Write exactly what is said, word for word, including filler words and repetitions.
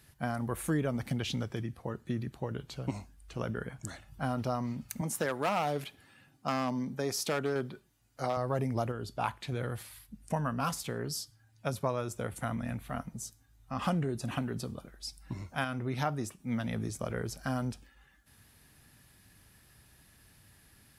and were freed on the condition that they deport, be deported to, mm-hmm. to Liberia. Right. And um, once they arrived, um, they started uh, writing letters back to their f- former masters, as well as their family and friends. Uh, hundreds and hundreds of letters. Mm-hmm. And we have these many of these letters. And